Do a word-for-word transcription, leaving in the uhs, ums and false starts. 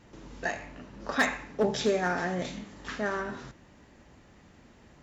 like quite okay ah like that ya